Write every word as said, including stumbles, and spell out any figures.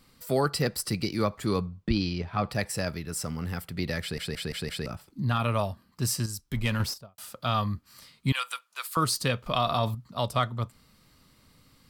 Four tips to get you up to a B. How tech savvy does someone have to be to actually, actually, actually, actually stuff? Not at all. This is beginner stuff. Um, you know, the, the first tip, uh, I'll, I'll talk about